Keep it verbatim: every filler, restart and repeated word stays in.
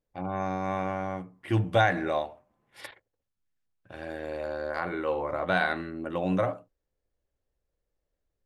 Ah, più bello. Eh, allora, beh, mm, Londra.